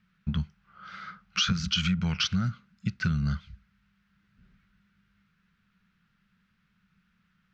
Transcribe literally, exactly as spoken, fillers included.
przez drzwi boczne i tylne.